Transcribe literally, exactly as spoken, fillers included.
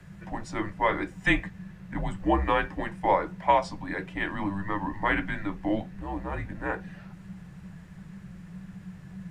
point seven five. I think it was nineteen point five, possibly. I can't really remember. It might have been the Bolt. No, not even that.